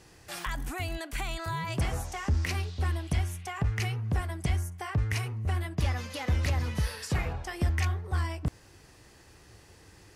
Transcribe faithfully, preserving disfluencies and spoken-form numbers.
I bring the pain like this, that pink venom, this, that pink venom, this, that pink venom. Get 'em, get 'em, get 'em. Straight till you don't like.